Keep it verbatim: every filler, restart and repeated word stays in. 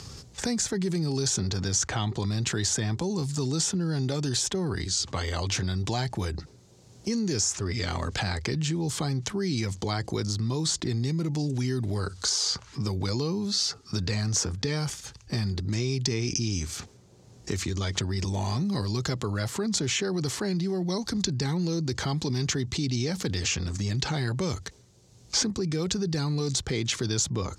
Thanks for giving a listen to this complimentary sample of The Listener and Other Stories by Algernon Blackwood. In this three-hour package, you will find three of Blackwood's most inimitable weird works: The Willows, The Dance of Death, and May Day Eve. If you'd like to read along or look up a reference or share with a friend, you are welcome to download the complimentary P D F edition of the entire book. Simply go to the downloads page for this book